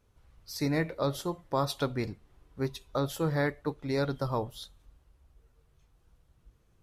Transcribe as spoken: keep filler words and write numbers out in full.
Senate also passed a bill, which also had to clear the House.